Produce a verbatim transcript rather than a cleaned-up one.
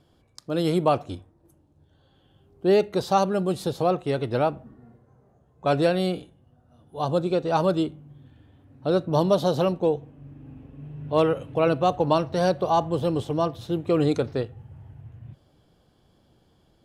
मैंने यही बात की। तो एक साहब ने मुझसे सवाल किया कि जनाब कादियानी अहमदी कहते हैं, अहमदी हज़रत मोहम्मद सल्लल्लाहु अलैहि वसल्लम को और कुरान पाक को मानते हैं, तो आप मुझसे मुसलमान तस्लीम क्यों नहीं करते?